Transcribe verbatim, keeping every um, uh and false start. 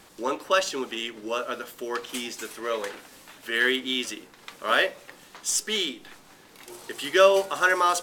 One question would be, what are the four keys to throwing? Very easy, all right? Speed. If you go one hundred miles